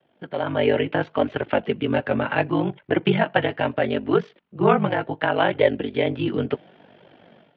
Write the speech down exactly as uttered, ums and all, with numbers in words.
Setelah mayoritas konservatif di Mahkamah Agung berpihak pada kampanye Bush, Gore mengaku kalah dan berjanji untuk